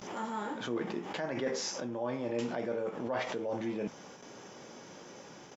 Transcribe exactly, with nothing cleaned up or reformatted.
Uh-huh. So it, it kind of gets annoying, and then I gotta rush the laundry then.